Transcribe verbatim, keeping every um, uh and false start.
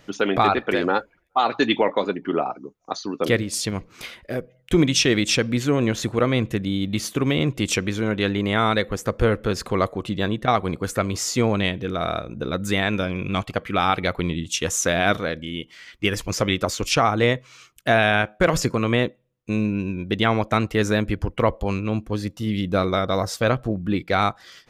giustamente parte. prima, parte di qualcosa di più largo, assolutamente. Chiarissimo. Eh, tu mi dicevi c'è bisogno sicuramente di, di strumenti, c'è bisogno di allineare questa purpose con la quotidianità, quindi questa missione della, dell'azienda in un'ottica più larga, quindi di C S R, di, di responsabilità sociale, eh, però secondo me mh, vediamo tanti esempi purtroppo non positivi dalla, dalla sfera pubblica